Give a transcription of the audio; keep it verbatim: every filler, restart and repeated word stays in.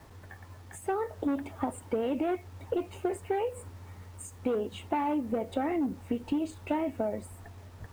Soon it has stated its first race, staged by veteran British drivers.